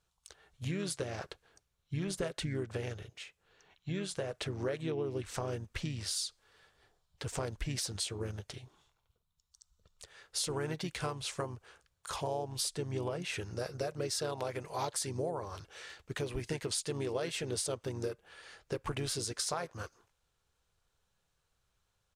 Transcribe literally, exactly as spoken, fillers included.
Use that. Use that to your advantage. Use that to regularly find peace, to find peace and serenity. Serenity comes from calm stimulation. That that may sound like an oxymoron because we think of stimulation as something that, that produces excitement.